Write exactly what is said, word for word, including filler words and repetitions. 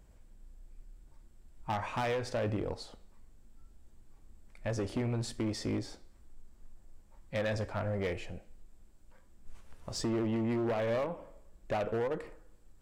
our highest ideals as a human species and as a congregation. I'll see you at U U Y O dot org.